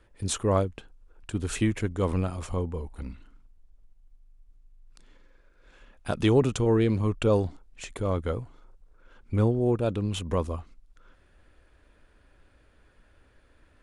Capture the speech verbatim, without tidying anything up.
inscribed to the future governor of Hoboken. At the Auditorium Hotel, Chicago, Millward Adams' brother